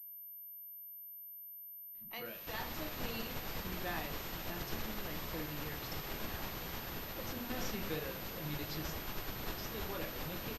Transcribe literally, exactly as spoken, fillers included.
And right. that took me, you guys, that took me like thirty years to figure out. It's a messy bit of, I mean, it's just, it's like whatever, make it